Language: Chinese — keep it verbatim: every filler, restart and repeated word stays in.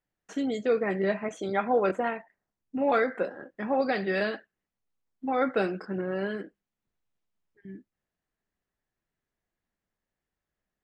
悉尼就感觉还行，然后我在墨尔本，然后我感觉墨尔本可能嗯。